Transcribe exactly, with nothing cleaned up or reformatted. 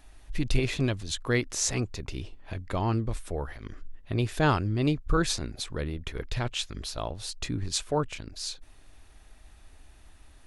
reputation of his great sanctity had gone before him, and he found many persons ready to attach themselves to his fortunes.